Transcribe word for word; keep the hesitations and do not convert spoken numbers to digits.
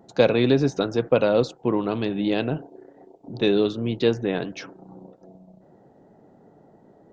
Los carriles están separados por una mediana de dos millas de ancho.